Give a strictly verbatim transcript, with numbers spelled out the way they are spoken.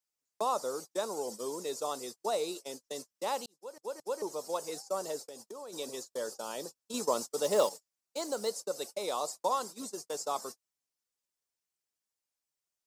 father, General Moon, is on his way, and since Daddy would, would, would approve of what his son has been doing in his spare time, he runs for the hills. In the midst of the chaos, Bond uses this opportunity